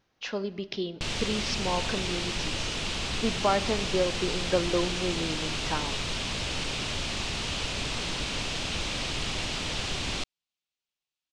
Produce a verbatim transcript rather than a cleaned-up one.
Actually became three small communities, with Bartonville being the lone remaining town.